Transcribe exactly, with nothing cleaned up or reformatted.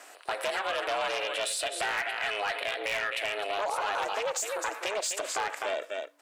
Like, they have an ability to just sit back and, like, be entertained and let well, I, I think it's I think it's the fact that, that